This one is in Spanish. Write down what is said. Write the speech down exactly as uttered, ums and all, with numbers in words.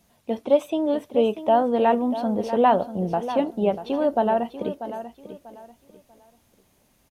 Los tres singles proyectados del álbum son Desolado, Invasión y Archivo de Palabras Tristes.